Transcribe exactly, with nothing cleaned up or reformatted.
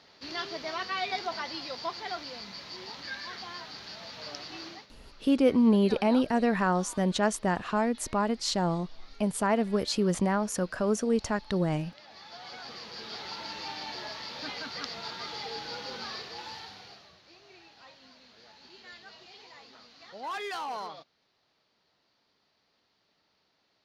He didn't need any other house than just that hard spotted shell, inside of which he was now so cozily tucked away. Hola!